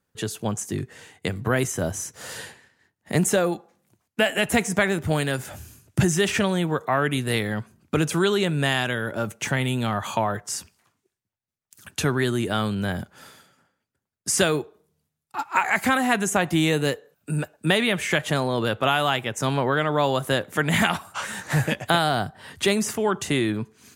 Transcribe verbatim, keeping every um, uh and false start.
just wants to embrace us. And so that, that takes us back to the point of positionally, we're already there, but it's really a matter of training our hearts to really own that. So I, I kind of had this idea that m- maybe I'm stretching a little bit, but I like it. So I'm, we're going to roll with it for now. uh, James four two